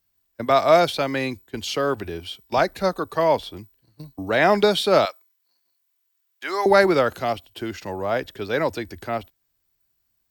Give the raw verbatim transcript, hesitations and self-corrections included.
and by us, I mean conservatives, like Tucker Carlson, mm-hmm. round us up, do away with our constitutional rights because they don't think the Constitution